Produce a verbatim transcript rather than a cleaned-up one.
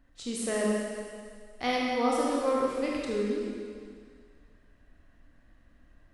she said. And was it a word of victory?